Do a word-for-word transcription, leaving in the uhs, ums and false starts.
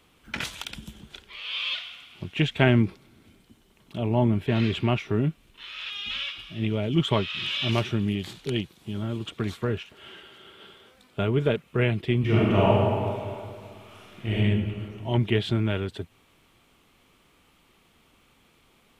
I've just came along and found this mushroom. Anyway, it looks like a mushroom you'd eat, you know, it looks pretty fresh. So with that brown tinge on the dial, and I'm guessing that it's a